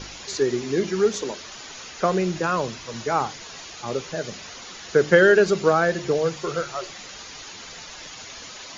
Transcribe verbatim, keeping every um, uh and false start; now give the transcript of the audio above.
city, New Jerusalem, coming down from God out of heaven, prepared as a bride adorned for her husband.